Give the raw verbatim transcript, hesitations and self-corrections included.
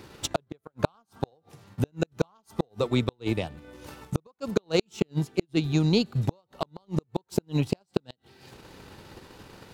a different gospel than the gospel that we believe in. The book of Galatians is a unique book among the books in the New Testament